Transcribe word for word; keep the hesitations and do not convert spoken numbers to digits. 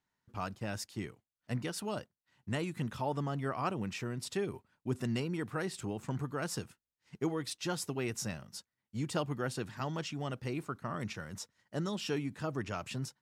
podcast queue. And guess what? Now you can call them on your auto insurance too with the Name Your Price tool from Progressive. It works just the way it sounds. You tell Progressive how much you want to pay for car insurance, and they'll show you coverage options